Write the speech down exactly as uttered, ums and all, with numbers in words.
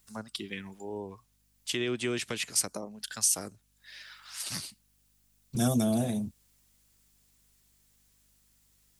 semana que vem. Não vou. Tirei o dia hoje pra descansar, tava muito cansado. Não, não, é.